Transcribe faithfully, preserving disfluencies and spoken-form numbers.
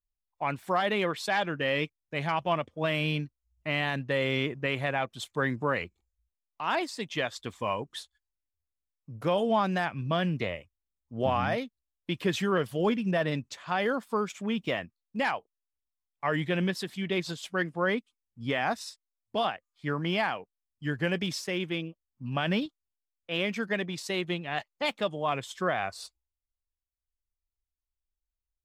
On Friday or Saturday, they hop on a plane and they they head out to spring break. I suggest to folks, go on that Monday. Why? Mm-hmm. Because you're avoiding that entire first weekend. Now, are you going to miss a few days of spring break? Yes, but hear me out. You're going to be saving money and you're going to be saving a heck of a lot of stress